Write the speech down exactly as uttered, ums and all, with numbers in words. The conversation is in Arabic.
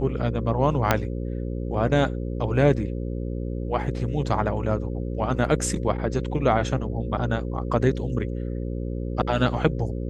يقول أنا مروان وعلي وأنا أولادي واحد يموت على أولادهم، وأنا أكسب حاجات كلها عشانهم هم، أنا قضيت عمري، أنا أحبهم.